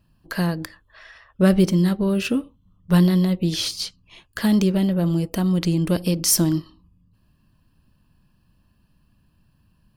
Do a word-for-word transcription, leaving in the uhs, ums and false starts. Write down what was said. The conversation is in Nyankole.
mukaaga, babiri n'aboojo, bana n'abaishiki kandi iba nibamweta Murindwa Edison.